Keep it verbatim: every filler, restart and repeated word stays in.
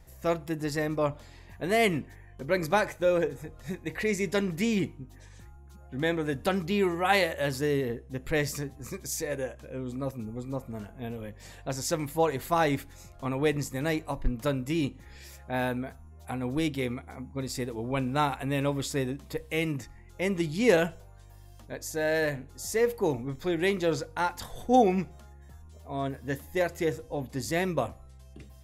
third of December. And then it brings back the the crazy Dundee. Remember the Dundee riot, as the the press said it. It was nothing. There was nothing in it. Anyway, that's a seven forty-five on a Wednesday night up in Dundee, um, an away game. I'm going to say that we'll win that. And then obviously to end end the year, it's uh, Sevco. We play Rangers at home on the thirtieth of December.